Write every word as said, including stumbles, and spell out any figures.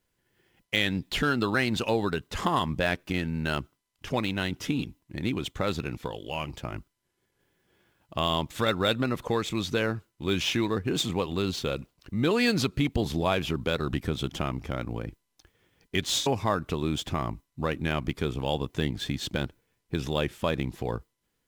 and turned the reins over to Tom back in uh, twenty nineteen, and he was president for a long time. Um, Fred Redmond, of course, was there. Liz Shuler. This is what Liz said. Millions of people's lives are better because of Tom Conway. It's so hard to lose Tom right now because of all the things he spent his life fighting for.